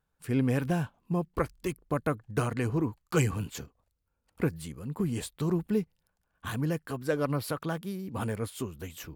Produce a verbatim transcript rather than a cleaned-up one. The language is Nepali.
फिल्म हेर्दा म प्रत्येक पटक डरले हुरुक्कै हुन्छु र जीवनको यस्तो रूपले हामीलाई कब्जा गर्न सक्ला कि भनेर सोच्दैछु।